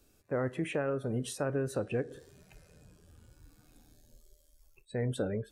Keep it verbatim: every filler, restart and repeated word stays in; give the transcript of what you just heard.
There are two shadows on each side of the subject. Same settings.